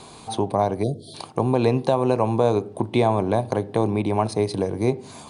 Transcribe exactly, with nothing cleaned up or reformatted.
சூப்பராக இருக்குது. ரொம்ப லென்த்தாவும் இல்லை, ரொம்ப குட்டியாகவும் இல்லை. கரெக்டாக ஒரு மீடியமான சைஸில் இருக்குது.